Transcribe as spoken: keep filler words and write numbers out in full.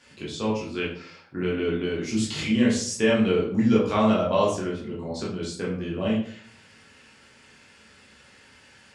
quelque sorte, je veux dire, le le le juste créer un système de oui, le prendre à la base, c'est le le concept de système des vins,